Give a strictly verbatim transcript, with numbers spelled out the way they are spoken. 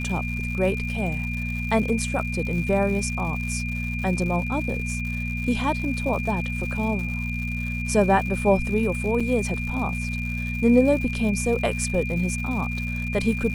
brought up with great care, and instructed in various arts, and among others, he had him taught that of a carver, so that before three or four years had passed, Danilo became so expert in his art that he could